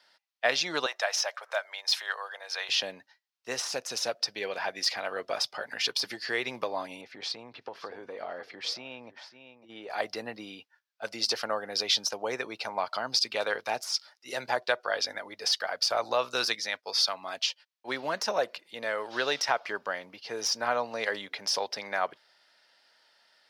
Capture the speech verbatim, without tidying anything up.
As you really dissect what that means for your organization, this sets us up to be able to have these kind of robust partnerships. If you're creating belonging, if you're seeing people for who they are, if you're seeing the identity of these different organizations, the way that we can lock arms together, that's the impact uprising that we describe. So I love those examples so much. We want to like, you know, really tap your brain, because not only are you consulting now, but